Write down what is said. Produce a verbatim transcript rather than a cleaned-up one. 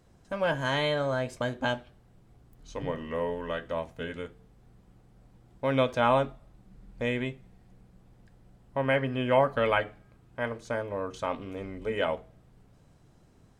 Somewhere high, like SpongeBob. Somewhere low, like Darth Vader. Or no talent, maybe. Or maybe New Yorker, like Adam Sandler or something in Leo.